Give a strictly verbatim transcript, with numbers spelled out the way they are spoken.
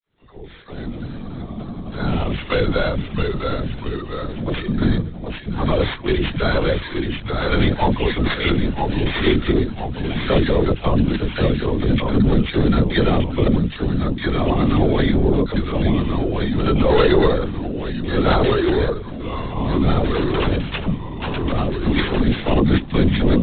Smooth that, smooth that, smooth that. Another Swedish dialect, Swedish dialect, Uncle Swedish, Uncle Swedish, Uncle Swedish, Uncle Swedish, Uncle Swedish, get up, get up, I know where you were, I know where you were, I know where you were, get out where you were, get out where you were, get out where you were,